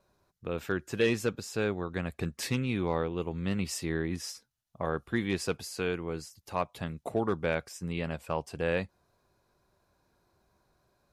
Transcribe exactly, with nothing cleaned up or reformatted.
But for today's episode, we're going to continue our little mini-series. Our previous episode was the top ten quarterbacks in the N F L today.